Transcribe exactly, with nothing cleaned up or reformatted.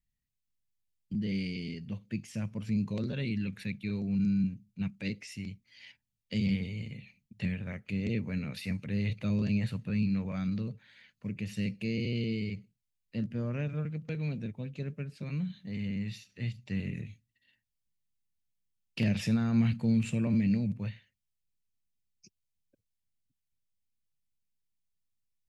de dos pizzas por cinco dólares y le obsequió un, una Pepsi. Eh, de verdad que, bueno, siempre he estado en eso, pues innovando, porque sé que el peor error que puede cometer cualquier persona es este quedarse nada más con un solo menú, pues.